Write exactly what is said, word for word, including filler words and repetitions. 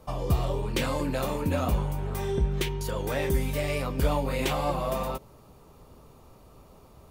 Oh, oh no, no, no. So every day I'm going hard.